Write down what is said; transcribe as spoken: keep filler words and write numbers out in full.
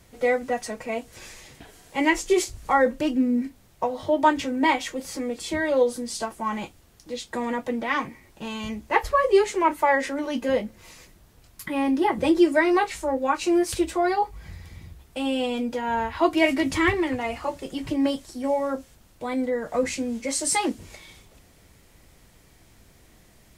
there, but that's okay. And that's just our big, a whole bunch of mesh with some materials and stuff on it, just going up and down. And that's why the Ocean Modifier is really good. And yeah, thank you very much for watching this tutorial. And uh, hope you had a good time, and I hope that you can make your Blender Ocean just the same.